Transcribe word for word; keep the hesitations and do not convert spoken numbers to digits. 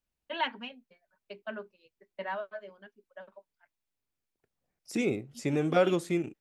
la mente respecto a lo que se esperaba de una figura como Harry. Sí, sin embargo, sin,